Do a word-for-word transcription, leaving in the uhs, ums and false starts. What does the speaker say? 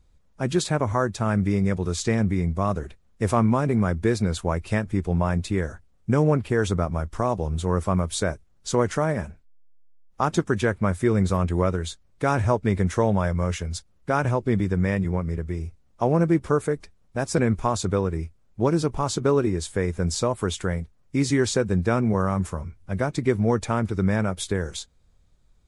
I just have a hard time being able to stand being bothered. If I'm minding my business, why can't people mind tier? No one cares about my problems or if I'm upset, so I try and ought to project my feelings onto others. God help me control my emotions. God help me be the man you want me to be. I want to be perfect. That's an impossibility. What is a possibility is faith and self-restraint. Easier said than done where I'm from. I got to give more time to the man upstairs.